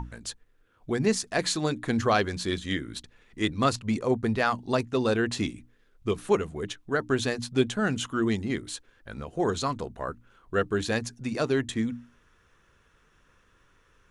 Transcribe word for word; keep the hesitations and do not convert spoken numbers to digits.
When this excellent contrivance is used, it must be opened out like the letter T, the foot of which represents the turn screw in use, and the horizontal part represents the other two.